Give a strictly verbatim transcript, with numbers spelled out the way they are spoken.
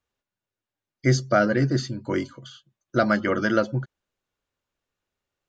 Es padre de cinco hijos, la mayor de las mujeres.